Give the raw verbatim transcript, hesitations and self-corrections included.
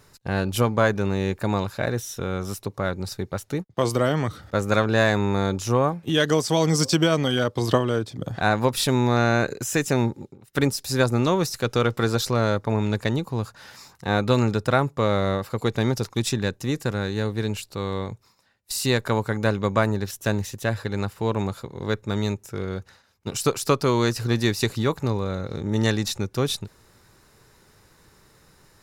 Джо Байден и Камала Харрис заступают на свои посты. Поздравим их. Поздравляем Джо. Я голосовал не за тебя, но я поздравляю тебя. А, в общем, с этим, в принципе, связана новость, которая произошла, по-моему, на каникулах. Дональда Трампа в какой-то момент отключили от Твиттера. Я уверен, что все, кого когда-либо банили в социальных сетях или на форумах, в этот момент... Ну, что- что-то у этих людей у всех ёкнуло, меня лично точно.